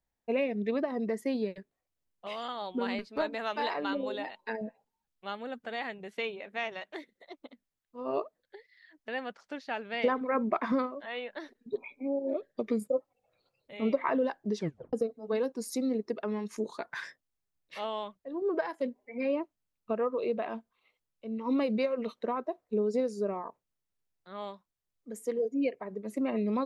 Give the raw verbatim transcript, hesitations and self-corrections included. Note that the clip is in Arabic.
كلام، دي بيضة هندسية. اه، ما من هيش ما باب معمولة بقى اللي معمولة لأ. معمولة بطريقة هندسية فعلا. اه. طريقة ما تخطرش على لا البال. مربع. ايوه. آه، بالظبط. ايه. ممدوح قال له لا دي شكلها زي الموبايلات الصين اللي بتبقى منفوخة. اه. المهم بقى في النهاية قرروا ايه بقى، ان هم يبيعوا الاختراع ده لوزير الزراعة. اه. بس الوزير بعد ما سمع ان